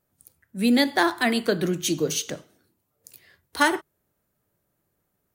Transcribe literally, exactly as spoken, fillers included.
विनता आणि कद्रूची गोष्ट. फार